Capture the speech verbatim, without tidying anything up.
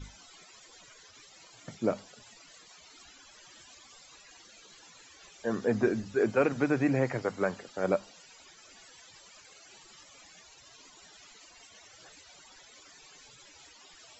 لا. أم- الد- الد- الدار البيضاء دي اللي هي كازابلانكا، فلا.